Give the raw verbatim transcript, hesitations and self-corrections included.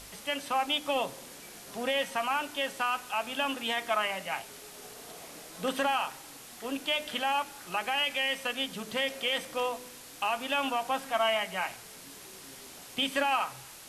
President स्वामी को पूरे सम्मान के साथ अविलंब रिहा कराया जाए। दूसरा, उनके खिलाफ लगाए गए सभी झूठे केस को अविलंब वापस कराया जाए। तीसरा,